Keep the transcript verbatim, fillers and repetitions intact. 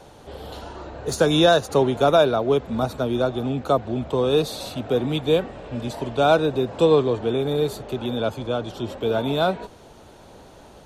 Esta guía está ubicada en la web más navidad que nunca punto es y permite disfrutar de todos los belenes que tiene la ciudad y sus pedanías.